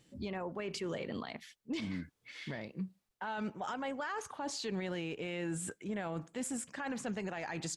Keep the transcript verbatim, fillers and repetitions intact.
you know, way too late in life. Mm-hmm. Right. Um, my last question really is, you know, this is kind of something that I, I just